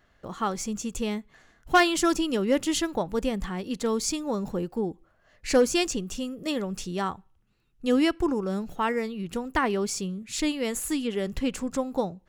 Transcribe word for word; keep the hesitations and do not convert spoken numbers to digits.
九号星期天，欢迎收听纽约之声广播电台一周新闻回顾。首先请听内容提要。纽约布鲁伦华人雨中大游行声援四亿人退出中共，